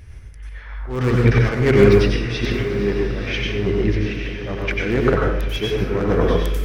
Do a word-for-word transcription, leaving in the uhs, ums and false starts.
Уровень информированности усиливает взаимоотношения и защиты прав человека, существенно возрос.